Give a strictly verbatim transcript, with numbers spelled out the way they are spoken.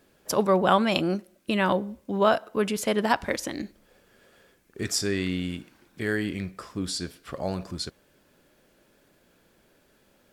It's overwhelming. You know, what would you say to that person? It's a very inclusive, all-inclusive.